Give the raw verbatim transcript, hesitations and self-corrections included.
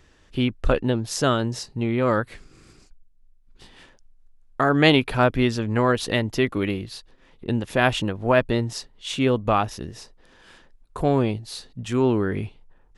he Putnam Sons, New York, are many copies of Norse antiquities in the fashion of weapons, shield bosses, coins, jewelry,